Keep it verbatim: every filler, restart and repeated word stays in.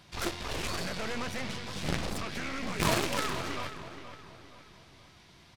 侮れません。避けられまい。